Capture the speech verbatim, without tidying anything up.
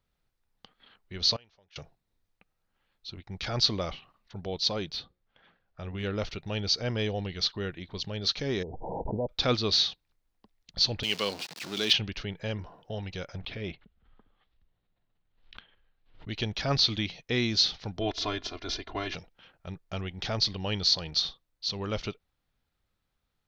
We have a sine function. So we can cancel that from both sides. And we are left with minus ma omega squared equals minus ka. That tells us something about the relation between m, omega and k. We can cancel the a's from both sides of this equation, and, and we can cancel the minus signs. So we're left with